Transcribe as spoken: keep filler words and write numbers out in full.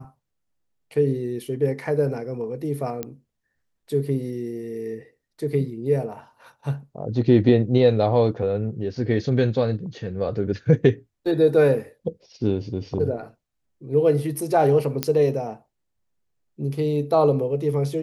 可以随便开在哪个某个地方，就可以就可以营业了。啊，就可以边念，然后可能也是可以顺便赚一点钱吧，对不对？对对对，是是是。是的。如果你去自驾游什么之类的，你可以到了某个地方休